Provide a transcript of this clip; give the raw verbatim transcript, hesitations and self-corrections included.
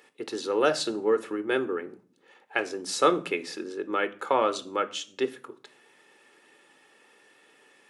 It is a lesson worth remembering, as in some cases it might cause much difficulty.